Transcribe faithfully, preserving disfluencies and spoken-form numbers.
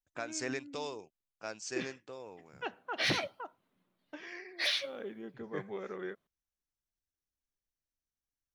Cancelen todo, cancelen todo, weón. Ay, Dios, que me muero, viejo.